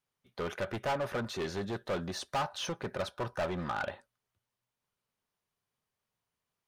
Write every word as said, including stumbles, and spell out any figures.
Il capitano francese gettò il dispaccio che trasportava in mare.